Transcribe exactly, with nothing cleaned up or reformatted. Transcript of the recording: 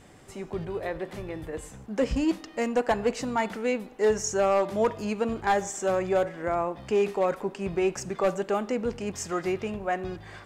You could do everything in this. The heat in the convection microwave is uh, more even as uh, your uh, cake or cookie bakes, because the turntable keeps rotating when